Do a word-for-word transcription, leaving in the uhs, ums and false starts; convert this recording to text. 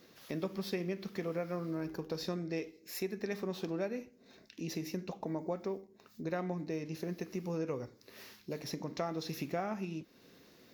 en dos procedimientos que lograron una incautación de siete teléfonos celulares y seiscientos coma cuatro gramos de diferentes tipos de drogas, las que se encontraban dosificadas y